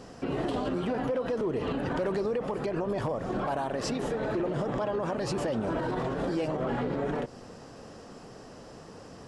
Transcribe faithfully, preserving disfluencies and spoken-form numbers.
Y yo espero que dure, espero que dure porque es lo mejor para Arrecife y lo mejor para los arrecifeños. Y en